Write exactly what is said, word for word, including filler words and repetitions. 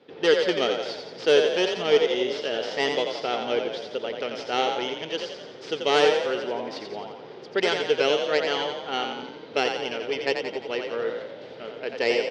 There are two modes. So the first mode is a sandbox style mode, which is a bit like Don't Starve, where you can just survive for as long as you want. It's pretty underdeveloped right now, um, but you know we've had people play for a, a day